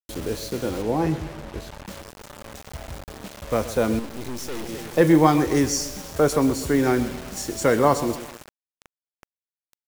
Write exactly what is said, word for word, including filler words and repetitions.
of this, I don't know why. Just, but um, you can see everyone is, first one was three nine, sorry, last one was